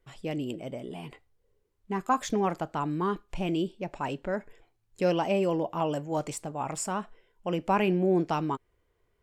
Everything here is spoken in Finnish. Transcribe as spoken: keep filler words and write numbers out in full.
ja niin edelleen. Nämä kaksi nuorta tammaa, Penny ja Piper, joilla ei ollut alle vuotista varsaa, oli parin muun tamman